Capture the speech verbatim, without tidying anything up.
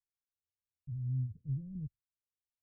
And awareness